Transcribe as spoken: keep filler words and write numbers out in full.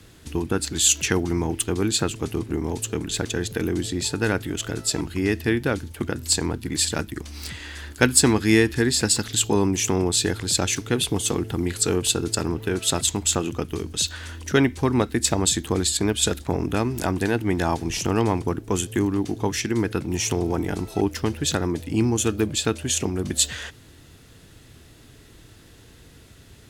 ოცდაოთხ წლის რჩეული მაუწყებელი საზოგადოებრივი მაუწყებელი საჭარის ტელევიზიისა და რადიოს გადაცემა ღია ეთერი და აგრეთვე გადაცემა დილის რადიო. გადაცემა ღია ეთერი სასახლის ყველა მნიშვნელოვანი სიახლის აშუქებს, მოსწავლეთა მიღწევებსა და წარმატებებს აცნობს საზოგადოებას. ჩვენი ფორმატიც ამას ითვალისწინებს, რა თქმა უნდა, ამდენად მინდა აღვნიშნო, რომ ამგვარი პოზიტიური უკავშირი მეტად მნიშვნელოვანი არ მხოლოდ ჩვენთვის, არამედ იმ მოზრდებისათვის, რომლებიც